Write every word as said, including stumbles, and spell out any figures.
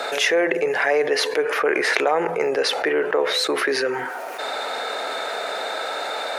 nurtured in high respect for Islam in the spirit of Sufism.